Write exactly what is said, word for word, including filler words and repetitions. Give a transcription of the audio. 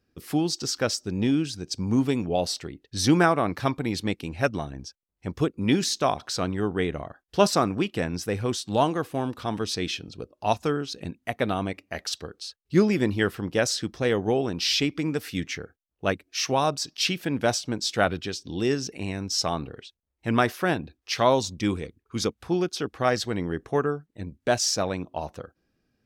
The fools discuss the news that's moving Wall Street, zoom out on companies making headlines, and put new stocks on your radar. Plus, on weekends, they host longer-form conversations with authors and economic experts. You'll even hear from guests who play a role in shaping the future, like Schwab's chief investment strategist Liz Ann Sonders, and my friend Charles Duhigg, who's a Pulitzer Prize-winning reporter and best-selling author.